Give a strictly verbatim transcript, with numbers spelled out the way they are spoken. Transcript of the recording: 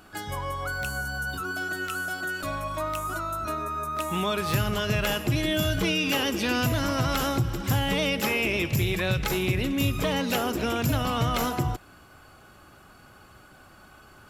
मोर जनक रातिर दिया जन हाय रे पिरतिर मिठा लगन।